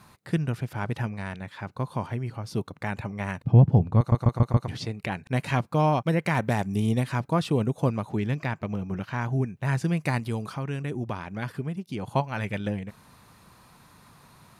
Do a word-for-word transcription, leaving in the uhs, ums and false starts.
ขึ้นรถไฟฟ้าไปทำงานนะครับก็ขอให้มีความสุขกับการทำงานเพราะว่าผมก็ก็ก็ก็เช่นกันนะครับก็บรรยากาศแบบนี้นะครับก็ชวนทุกคนมาคุยเรื่องการประเมินมูลค่าหุ้นนะซึ่งเป็นการโยงเข้าเรื่องได้อุบาทมากคือไม่ได้เกี่ยวข้องอะไรกันเลยนะ